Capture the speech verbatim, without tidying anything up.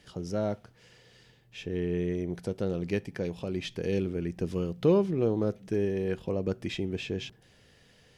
חזק, שעם קצת אנלגטיקה יוכל להשתעל ולהתעברר טוב, לעומת חולה בת תשעים ושש.